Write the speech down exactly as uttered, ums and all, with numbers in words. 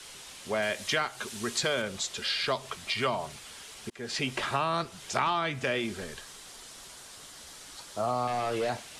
where Jack returns to shock John because he can't die, David. Oh, uh, yeah.